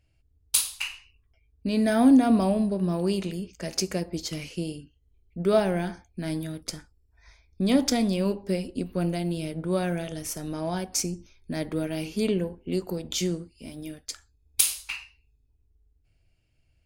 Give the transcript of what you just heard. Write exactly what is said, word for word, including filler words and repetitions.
Ninaona maumbo mawili katika picha hii, duara na nyota. Nyota nyeupe ipo ndani ya duara la samawati na duara hilo liko juu ya nyota.